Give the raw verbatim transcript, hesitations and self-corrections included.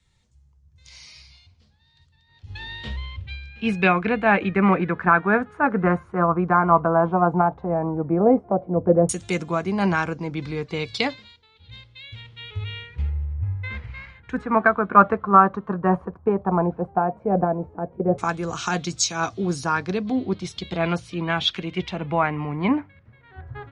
Iz Beograda idemo i do Kragujevca, gde se ovih dana obeležava značajan jubilej, sto pedeset pet godina Narodne biblioteke. Čućemo kako je protekla četrdeset peta manifestacija Dani satire Fadila Hadžića u Zagrebu. Utiske prenosi naš kritičar Bojan Munjin.